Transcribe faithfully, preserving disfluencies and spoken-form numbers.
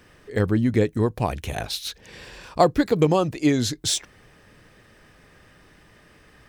wherever you get your podcasts. Our pick of the month is